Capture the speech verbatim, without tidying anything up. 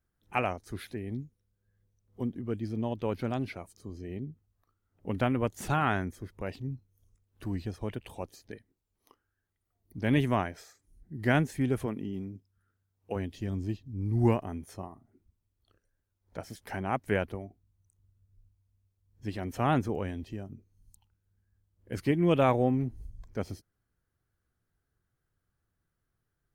Aller zu stehen und über diese norddeutsche Landschaft zu sehen und dann über Zahlen zu sprechen, tue ich es heute trotzdem. Denn ich weiß, ganz viele von Ihnen orientieren sich nur an Zahlen. Das ist keine Abwertung, sich an Zahlen zu orientieren. Es geht nur darum, dass es